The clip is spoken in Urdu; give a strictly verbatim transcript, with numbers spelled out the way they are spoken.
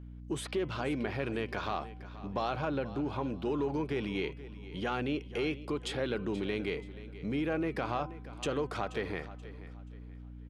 اس کے بھائی مہر نے کہا بارہ لڈو ہم دو لوگوں کے لیے یعنی ایک کو چھ لڈو ملیں گے۔ میرا نے کہا چلو کھاتے ہیں۔